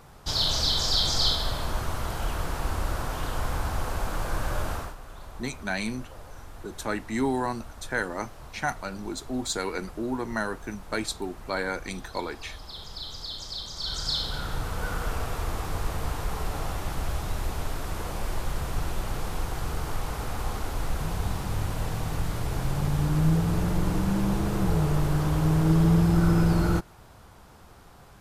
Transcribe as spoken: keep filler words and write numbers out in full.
Nicknamed the Tiburon Terror, Chapman was also an All-American baseball player in college.